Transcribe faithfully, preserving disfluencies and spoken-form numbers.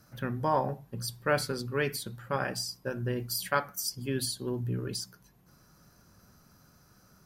Turnbull expresses great surprise that the extract's use will be risked.